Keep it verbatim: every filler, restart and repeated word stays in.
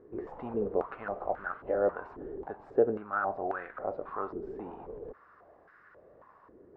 a steaming volcano called Mount Erebus that's seventy miles away across a frozen sea.